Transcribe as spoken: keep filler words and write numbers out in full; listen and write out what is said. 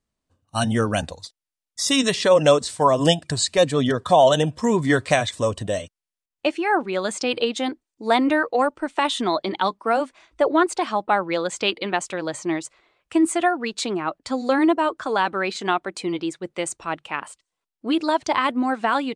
on your rentals. See the show notes for a link to schedule your call and improve your cash flow today. If you're a real estate agent, lender, or professional in Elk Grove that wants to help our real estate investor listeners, consider reaching out to learn about collaboration opportunities with this podcast. We'd love to add more value